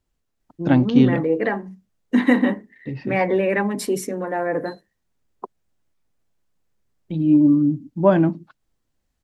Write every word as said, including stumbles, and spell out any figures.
Mm, me tranquilo. alegra. Sí, Me sí. alegra muchísimo, la verdad. Y mm, bueno.